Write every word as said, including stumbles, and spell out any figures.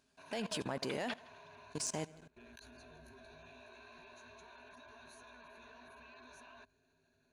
"Thank you, my dear," he said.